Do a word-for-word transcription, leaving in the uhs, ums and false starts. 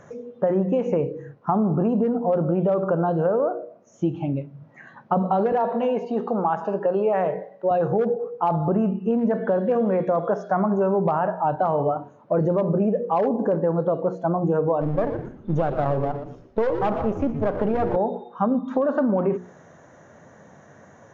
तरीके से हम ब्रीद इन और ब्रीद आउट करना जो है वो सीखेंगे। अब अगर आपने इस चीज को मास्टर कर लिया है तो आई होप आप ब्रीद इन जब करते होंगे तो आपका स्टमक जो है वो बाहर आता होगा, और जब आप ब्रीद आउट करते होंगे तो आपका स्टमक जो है वो अंदर जाता होगा। तो अब इसी प्रक्रिया को हम थोड़ा सा मॉडिफाई